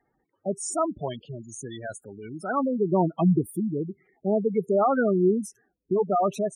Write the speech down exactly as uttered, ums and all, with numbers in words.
At some point, Kansas City has to lose. I don't think they're going undefeated. And I think if they are going to lose, Bill Belichick's